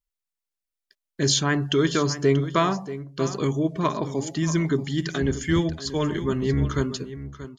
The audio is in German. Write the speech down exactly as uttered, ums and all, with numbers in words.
Es scheint durchaus denkbar, dass Europa auch auf diesem Gebiet eine Führungsrolle übernehmen könnte.